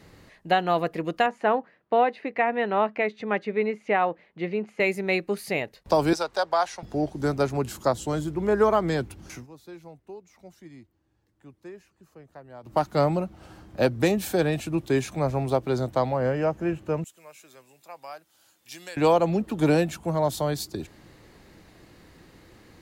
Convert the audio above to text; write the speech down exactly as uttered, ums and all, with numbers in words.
Da nova tributação, pode ficar menor que a estimativa inicial, de vinte e seis vírgula cinco por cento. Talvez até baixe um pouco dentro das modificações e do melhoramento. Vocês vão todos conferir que o texto que foi encaminhado para a Câmara é bem diferente do texto que nós vamos apresentar amanhã e acreditamos que nós fizemos um trabalho de melhora muito grande com relação a esse texto.